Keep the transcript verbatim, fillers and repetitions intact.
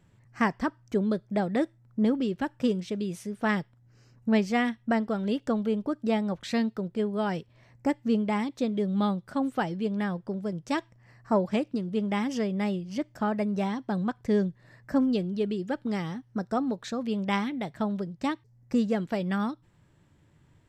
hạ thấp chuẩn mực đạo đức, nếu bị phát hiện sẽ bị xử phạt. Ngoài ra, Ban Quản lý Công viên Quốc gia Ngọc Sơn cũng kêu gọi các viên đá trên đường mòn không phải viên nào cũng vững chắc. Hầu hết những viên đá rời này rất khó đánh giá bằng mắt thường, không những dễ bị vấp ngã mà có một số viên đá đã không vững chắc khi dẫm phải nó.